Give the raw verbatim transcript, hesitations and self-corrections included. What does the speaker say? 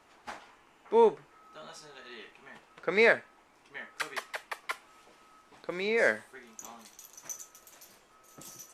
Boob. Don't listen to the idiot. Come here. Come here. Come here, Kobe. Come here.